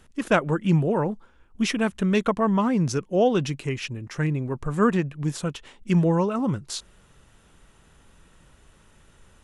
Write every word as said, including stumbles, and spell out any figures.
If that were immoral, we should have to make up our minds that all education and training were perverted with such immoral elements.